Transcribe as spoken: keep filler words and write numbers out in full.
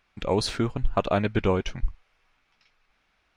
und ausführen hat eine Bedeutung.